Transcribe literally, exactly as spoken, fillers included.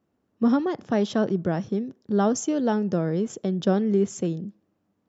Muhammad Faishal Ibrahim Lau Siew Lang Doris and John Le Cain